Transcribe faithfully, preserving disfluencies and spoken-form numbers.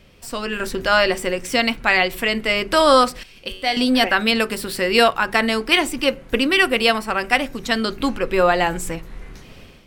sobre el resultado de las elecciones para el Frente de Todos. Está en línea también lo que sucedió acá en Neuquén, así que primero queríamos arrancar escuchando tu propio balance.